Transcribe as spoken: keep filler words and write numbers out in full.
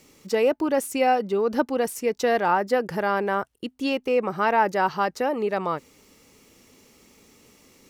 जयपुरस्य जोधपुरस्य च राजघराना इत्येते महाराजाः च निरमान्।